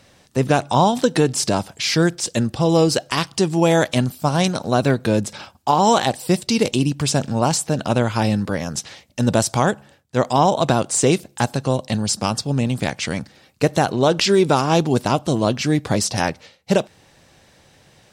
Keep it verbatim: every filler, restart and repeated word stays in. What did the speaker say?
They've got all the good stuff, shirts and polos, activewear, and fine leather goods, all at fifty to eighty percent less than other high-end brands. And the best part? They're all about safe, ethical, and responsible manufacturing. Get that luxury vibe without the luxury price tag. Hit up